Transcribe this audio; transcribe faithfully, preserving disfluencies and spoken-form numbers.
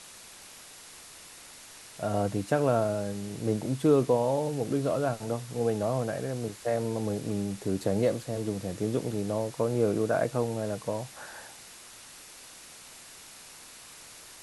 Ờ, thì chắc là mình cũng chưa có mục đích rõ ràng đâu. Như mình nói hồi nãy đấy, mình xem mình mình thử trải nghiệm xem dùng thẻ tín dụng thì nó có nhiều ưu đãi không, hay là có